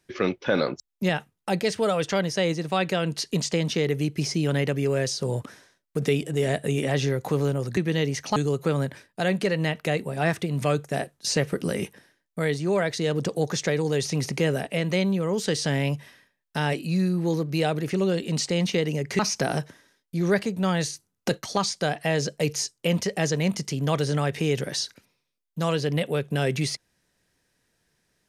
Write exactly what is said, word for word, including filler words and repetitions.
different tenants. Yeah, I guess what I was trying to say is that if I go and instantiate a V P C on A W S or with the, the the Azure equivalent or the Kubernetes Google equivalent, I don't get a N A T gateway. I have to invoke that separately, whereas you're actually able to orchestrate all those things together. And then you're also saying uh, you will be able to, if you look at instantiating a cluster, you recognize the cluster as its ent as an entity, not as an I P address, not as a network node. You see